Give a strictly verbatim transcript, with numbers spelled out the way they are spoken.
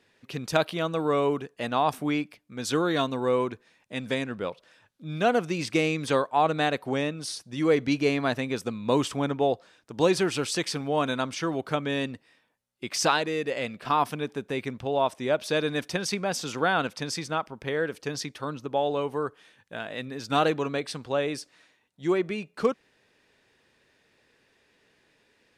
Kentucky on the road, an off week, Missouri on the road, and Vanderbilt. None of these games are automatic wins. The U A B game, I think, is the most winnable. The Blazers are six and one, and I'm sure will come in excited and confident that they can pull off the upset. And if Tennessee messes around, if Tennessee's not prepared, if Tennessee turns the ball over uh, and is not able to make some plays, U A B could